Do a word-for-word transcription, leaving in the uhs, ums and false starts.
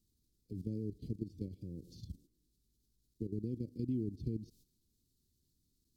a veil covers their hearts, that whenever anyone turns